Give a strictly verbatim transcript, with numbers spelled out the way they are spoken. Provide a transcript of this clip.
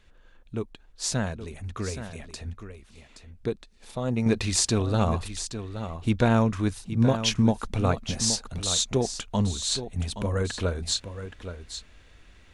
looked sadly and gravely at him. But finding that he still laughed, he bowed with much mock politeness and stalked onwards in his borrowed clothes.